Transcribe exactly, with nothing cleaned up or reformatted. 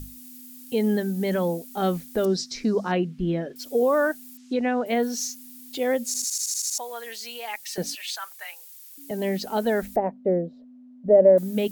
in the middle of those two ideas. Or, you know, as Jared's whole other z-axis or something. And there's other factors that are making